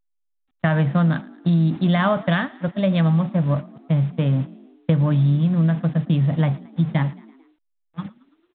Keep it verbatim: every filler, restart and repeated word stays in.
cabezona. Y, y la otra, creo que le llamamos cebo, este, cebollín, una cosa así, o sea, la chiquita, ¿no?